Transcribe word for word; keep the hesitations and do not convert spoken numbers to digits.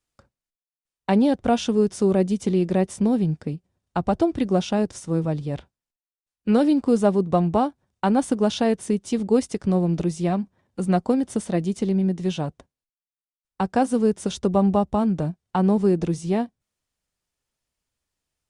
Они отпрашиваются у родителей играть с новенькой, а потом приглашают в свой вольер. Новенькую зовут Бамба, она соглашается идти в гости к новым друзьям, знакомиться с родителями медвежат. Оказывается, что Бамба панда, а новые друзья